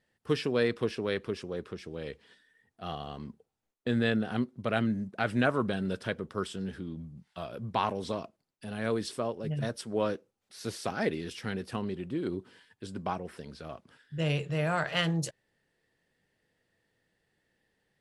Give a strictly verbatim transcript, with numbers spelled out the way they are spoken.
push away, push away, push away, push away. Um, and then I'm, but I'm, I've never been the type of person who uh, bottles up. And I always felt like yeah. that's what society is trying to tell me to do, is to bottle things up. They, they are. And